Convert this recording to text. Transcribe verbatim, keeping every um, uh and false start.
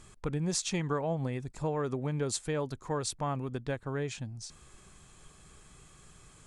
But in this chamber only, the color of the windows failed to correspond with the decorations.